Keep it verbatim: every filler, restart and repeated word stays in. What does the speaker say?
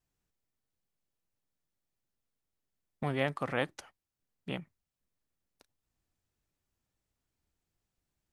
Muy bien, correcto. Bien.